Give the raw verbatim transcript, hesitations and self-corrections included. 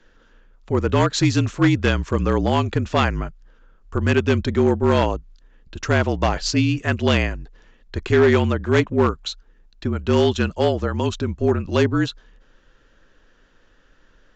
For the dark season freed them from their long confinement, permitted them to go abroad, to travel by sea and land, to carry on their great works, to indulge in all their most important labors,